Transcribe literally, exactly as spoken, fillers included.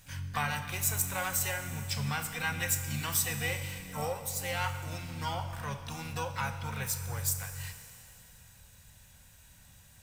para que esas trabas sean mucho más grandes y no se dé o sea un no rotundo a tu respuesta.